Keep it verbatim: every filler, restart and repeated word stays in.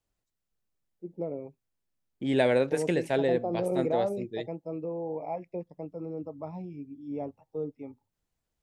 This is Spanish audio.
Sí, claro. Y la verdad es Como que que le está sale cantando en bastante, grave, está bastante. cantando alto, está cantando en notas bajas y, y altas todo el tiempo.